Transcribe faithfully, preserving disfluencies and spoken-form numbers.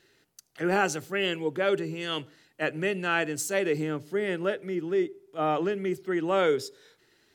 who has a friend will go to him at midnight and say to him, friend, let me le- uh, lend me three loaves.